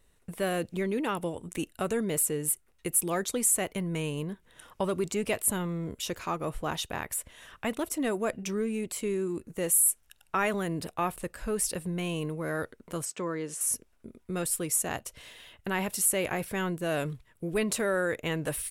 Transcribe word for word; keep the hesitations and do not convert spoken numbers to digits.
The your new novel, The Other Misses, it's largely set in Maine, although we do get some Chicago flashbacks. I'd love to know what drew you to this island off the coast of Maine where the story is mostly set. And I have to say, I found the winter and the